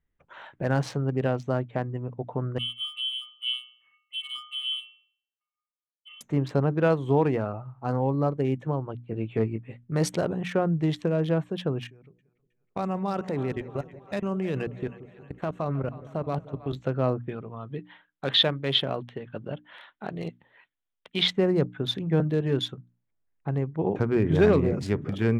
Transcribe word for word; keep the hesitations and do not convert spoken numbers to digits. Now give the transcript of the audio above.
Ben aslında biraz daha kendimi o konuda diyeyim sana biraz zor ya. Hani oralarda eğitim almak gerekiyor gibi. Mesela ben şu an dijital ajansta çalışıyorum. Bana marka veriyorlar. Ben onu yönetiyorum. Kafam rahat. Sabah dokuzda kalkıyorum abi. Akşam beşe altıya kadar. Hani işleri yapıyorsun, gönderiyorsun. Hani bu Tabii güzel oluyor yani aslında. yapacağın